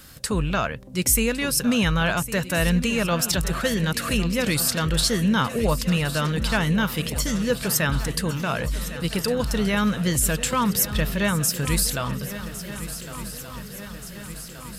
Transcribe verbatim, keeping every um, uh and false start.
tullar. Dixelius menar att detta är en del av strategin att skilja Ryssland och Kina åt medan Ukraina fick tio procent i tullar, vilket återigen visar Trumps preferens för Ryssland.